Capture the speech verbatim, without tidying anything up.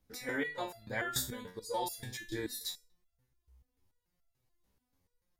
criterion of embarrassment was also introduced.